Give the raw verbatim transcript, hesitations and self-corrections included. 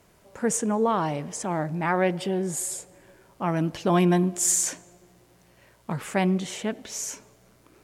personal lives, our marriages, our employments, our friendships,